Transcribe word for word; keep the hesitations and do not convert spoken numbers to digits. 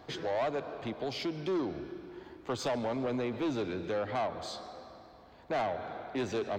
law that people should do for someone when they visited their house. Now, is it a